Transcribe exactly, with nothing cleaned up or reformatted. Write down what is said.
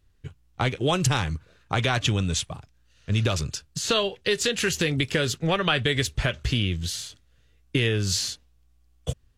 I one time I got you in this spot, and he doesn't. So it's interesting because one of my biggest pet peeves is